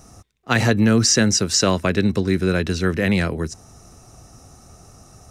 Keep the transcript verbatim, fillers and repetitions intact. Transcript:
I had no sense of self. I didn't believe that I deserved any outward